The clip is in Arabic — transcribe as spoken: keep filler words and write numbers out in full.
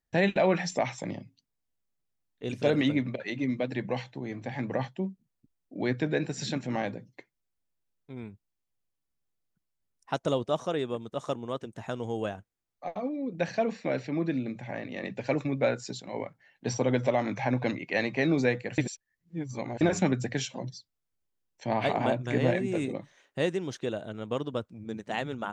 تاني الاول حصه احسن يعني. ايه الفرق الطالب يجي طيب؟ من ب- يجي من بدري براحته ويمتحن براحته، وتبدا انت السيشن في ميعادك. امم. حتى لو اتاخر يبقى متاخر من وقت امتحانه هو يعني. او تدخله في في مود الامتحان، يعني تدخله في مود بقى السيشن. هو لسه الراجل طالع من امتحانه، كان يعني كانه ذاكر في في ناس ما بتذاكرش خالص، اي ما, ما فهتجيبها هي امتى دي. دلوقتي؟ هي دي المشكله، انا برضو بت... بنتعامل مع